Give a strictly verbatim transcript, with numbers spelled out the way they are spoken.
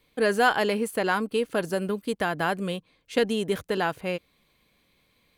رضا علیہ السلام کے فرزندوں کی تعداد میں شدید اختلاف ہے۔